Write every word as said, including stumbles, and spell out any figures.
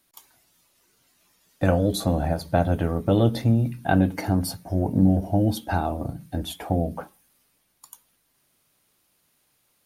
It also has better durability and it can support more horsepower and torque.